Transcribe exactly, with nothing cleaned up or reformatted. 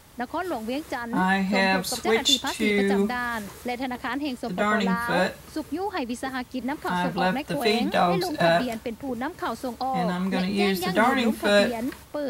นครหลวงเวียงจันทร์สมทบกับเจ้าหน้าที่ภาษีประจำด่านและธนาคารแห่งสปป.ลาวสุขยุให้วิสาหกิจน้ำข่าวส่งออกในแขวงให้ลงทะเบียนเป็นผู้น้ำข่าวส่งออกและแจ้งยังลงทะเบียนเปิด